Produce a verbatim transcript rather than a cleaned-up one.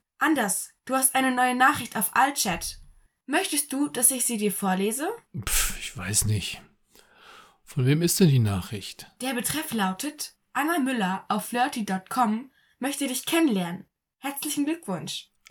Anders, du hast eine neue Nachricht auf Alt-Chat. Möchtest du, dass ich sie dir vorlese? Pff, ich weiß nicht. Von wem ist denn die Nachricht? Der Betreff lautet: Anna Müller auf flirty Punkt com möchte dich kennenlernen. Herzlichen Glückwunsch.